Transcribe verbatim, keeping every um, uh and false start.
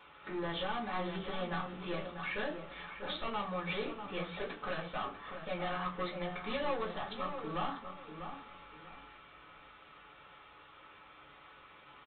الثلاجة مع الفيترينا ديال القشور والصالة مونجي ديال ست كراسة، يعني راها كوزينة كبيرة وواسعة تبارك الله.